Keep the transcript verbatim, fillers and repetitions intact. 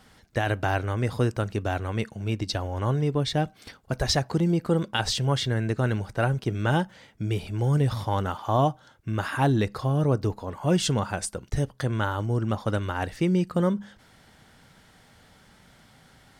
در برنامه خودتان که برنامه امید جوانان می باشه و تشکری می کنم از شما شنوندگان محترم که من مهمان خانه ها، محل کار و دکان های شما هستم. طبق معمول من خودم معرفی می کنم.